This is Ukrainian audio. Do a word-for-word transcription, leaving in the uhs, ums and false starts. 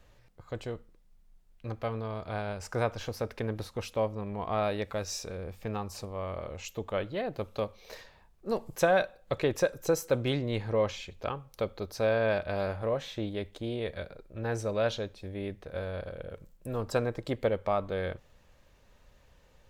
Хочу, напевно, сказати, що все-таки не безкоштовному, а якась фінансова штука є. Тобто, ну, це, окей, це, це стабільні гроші, та? Тобто це е, гроші, які не залежать від, е, ну, це не такі перепади.